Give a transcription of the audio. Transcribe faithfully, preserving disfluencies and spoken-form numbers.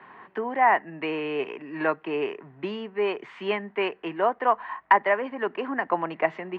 de lo que vive, siente el otro a través de lo que es una comunicación